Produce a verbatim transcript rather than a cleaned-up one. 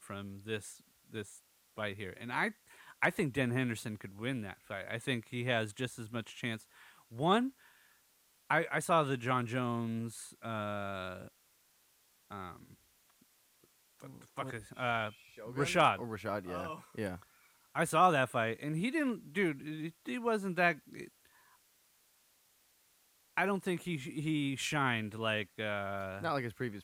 from this this fight here. And I I think Dan Henderson could win that fight. I think he has just as much chance. One, I, I saw the John Jones uh um what the fuck is uh Rashad. Oh, Rashad, yeah. Oh. Yeah. I saw that fight, and he didn't, dude. He wasn't that. I don't think he he shined like uh, not like his previous